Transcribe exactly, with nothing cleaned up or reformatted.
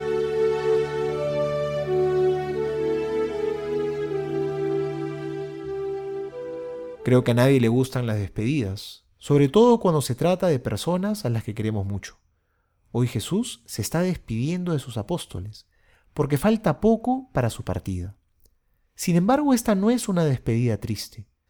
Creo que a nadie le gustan las despedidas, sobre todo cuando se trata de personas a las que queremos mucho. Hoy Jesús se está despidiendo de sus apóstoles, porque falta poco para su partida. Sin embargo, esta no es una despedida triste,